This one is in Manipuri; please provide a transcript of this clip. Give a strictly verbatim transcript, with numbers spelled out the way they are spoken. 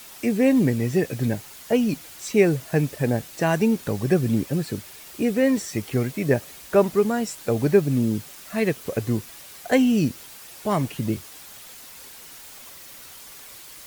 ꯏꯚꯦꯟꯠ ꯃꯦꯅꯦꯖꯔ ꯑꯗꯨꯅ ꯑꯩ ꯁꯦꯜ ꯍꯟꯊꯅ ꯆꯥꯗꯤꯡ ꯇꯧꯒꯗꯕꯅꯤ ꯑꯃꯁꯨꯡ ꯏꯚꯦꯟꯠ ꯁꯦꯀ꯭ꯌꯣꯔꯤꯇꯤꯗ ꯀꯝꯄ꯭ꯔꯣꯃꯥꯏꯁ ꯇꯧꯒꯗꯕꯅꯤ ꯍꯥꯏꯔꯛꯄ ꯑꯗꯨ ꯑꯩ ꯄꯥꯝꯈꯤꯗꯦ꯫